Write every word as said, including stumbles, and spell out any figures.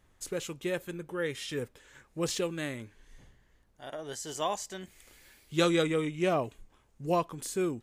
Special guest in the gray shift. What's your name? Uh, this is Austin. Yo, yo, yo, yo. Welcome to